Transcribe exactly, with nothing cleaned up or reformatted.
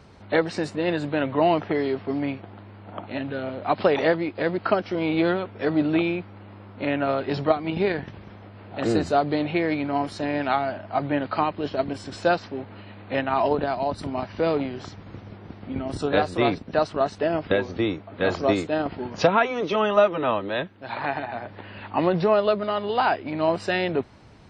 Ever since then, it's been a growing period for me. And uh, I played every every country in Europe, every league, and uh, it's brought me here. And mm. since I've been here, you know what I'm saying, I, I've been accomplished, I've been successful, and I owe that all to my failures. You know, so that's, that's what I, that's what I stand for. That's deep. That's, that's what deep. I stand for. So how you enjoying Lebanon, man? I'm enjoying Lebanon a lot. You know what I'm saying? The